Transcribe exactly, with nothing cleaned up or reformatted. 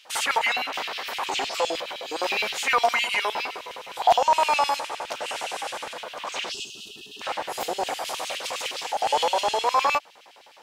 小鹰，入口红酒饮，哦，哦，哦。